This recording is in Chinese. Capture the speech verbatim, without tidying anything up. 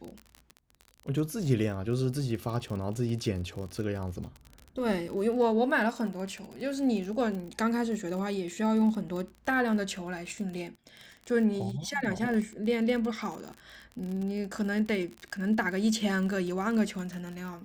我就自己练啊，就是自己发球，然后自己捡球这个样子嘛。对，我我我买了很多球，就是你如果你刚开始学的话，也需要用很多大量的球来训练，就是你一下两下子练练不好的，你可能得可能打个一千个、一万个球你才能练好。